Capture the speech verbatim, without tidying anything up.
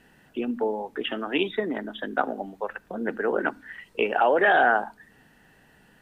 tiempo que ellos nos dicen y nos sentamos como corresponde, pero bueno, eh, ahora